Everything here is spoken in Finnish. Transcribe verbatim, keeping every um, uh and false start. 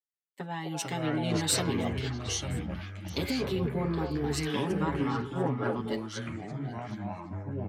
Hyvä, jos kävin innossa minäkin. Etenkin kun Mademoiselle on varmaan huomannut, että